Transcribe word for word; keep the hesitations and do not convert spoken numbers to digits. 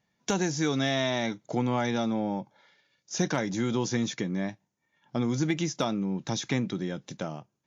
たですよね。この間の世界柔道選手権ね。あの、ウズベキスタンのタシュケントでやってた